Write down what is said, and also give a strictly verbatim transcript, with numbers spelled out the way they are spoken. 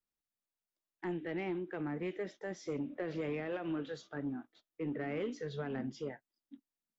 Entenem que Madrid està sent deslleial amb molts espanyols, entre ells els valencians.